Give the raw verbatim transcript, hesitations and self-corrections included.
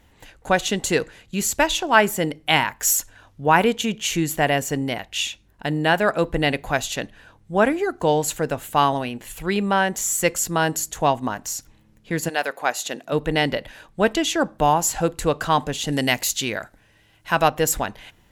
Question two, you specialize in X. Why did you choose that as a niche? Another open-ended question. What are your goals for the following three months, six months, twelve months? Here's another question, open-ended. What does your boss hope to accomplish in the next year? How about this one?